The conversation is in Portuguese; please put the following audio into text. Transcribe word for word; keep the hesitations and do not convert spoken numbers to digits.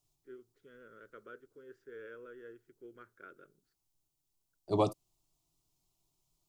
Eu tinha acabado de conhecer ela e aí ficou marcada a música. Eu boto